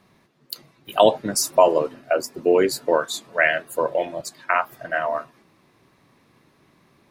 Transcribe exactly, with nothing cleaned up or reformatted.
The alchemist followed as the boy's horse ran for almost half an hour.